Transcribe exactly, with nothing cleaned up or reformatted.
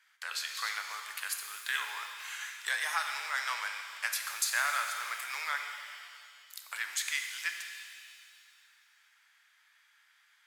altså på en eller anden måde blive kastet ud. Det er jo, jeg, jeg har det nogle gange, når man er til koncerter, så man kan nogle gange, og det er måske lidt